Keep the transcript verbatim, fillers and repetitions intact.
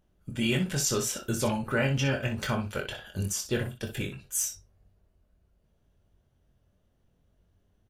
The emphasis is on grandeur and comfort instead of defense.